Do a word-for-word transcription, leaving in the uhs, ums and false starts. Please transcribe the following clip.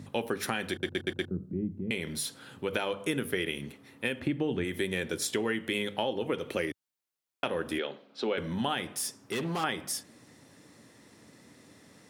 over trying to big games without innovating, and people leaving and the story being all over the place. That ordeal. So it might, it might